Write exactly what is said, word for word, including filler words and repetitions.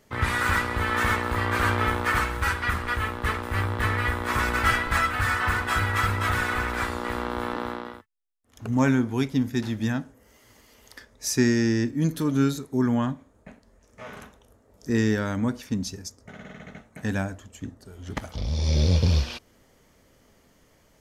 Moi, le bruit qui me fait du bien, c'est une tondeuse au loin et euh, moi qui fais une sieste. Et là, tout de suite, je pars.